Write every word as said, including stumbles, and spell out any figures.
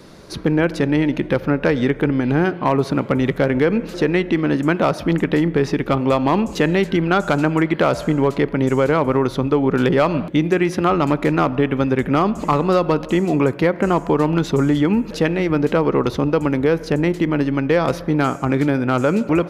Spinner Chennai அணிக்கு டெஃபினட்டாக இருக்கணும் என ஆலோசனை பண்ணியிருக்காருங்க. சென்னை டீம் மேனேஜ்மெண்ட் அஸ்வின் கிட்டையும் பேசியிருக்காங்களாமாம். சென்னை டீம்னா கண்ணை முடிக்கிட்டு அஸ்வின் ஓகே பண்ணிடுவாரு, அவரோட சொந்த ஊர் இல்லையா. இந்த ரீசனால் நமக்கு என்ன அப்டேட் வந்திருக்குன்னா, அகமதாபாத் டீம் உங்களை கேப்டனாக போகிறோம்னு சொல்லியும் சென்னை வந்துட்டு அவரோட சொந்த பண்ணுங்க சென்னை டீம் மேனேஜ்மெண்ட்டே அஸ்வினை அணுகுனதுனால உங்களை